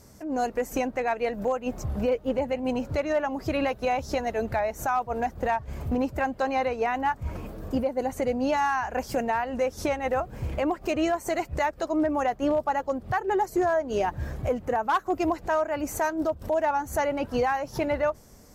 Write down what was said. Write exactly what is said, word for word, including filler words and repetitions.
del presidente Gabriel Boric y desde el Ministerio de la Mujer y la Equidad de Género, encabezado por nuestra ministra Antonia Orellana, y desde la Seremía Regional de Género, hemos querido hacer este acto conmemorativo para contarle a la ciudadanía el trabajo que hemos estado realizando por avanzar en equidad de género.